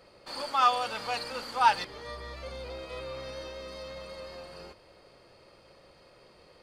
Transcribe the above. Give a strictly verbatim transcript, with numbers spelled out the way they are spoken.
Uma oră pentru soare.